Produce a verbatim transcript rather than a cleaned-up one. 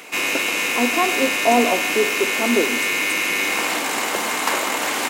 I can't eat all of this cucumber.